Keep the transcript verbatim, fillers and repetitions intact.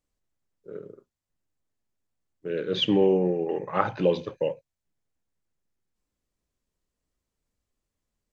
اسمه عهد الأصدقاء.